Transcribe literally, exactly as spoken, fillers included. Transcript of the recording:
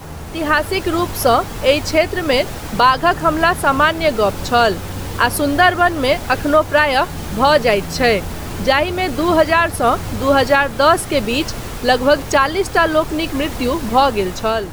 ऐतिहासिक रूपसँ एहि क्षेत्रमे बाघक हमला सामान्य गप छल, आ सुन्दरबनमे अखनो प्रायः भऽ जाइत छै, जाहिमे दू हजार सँ दू हजार दस के बीच लगभग चालीसटा लोकनिक मृत्यु भऽ गेल छल।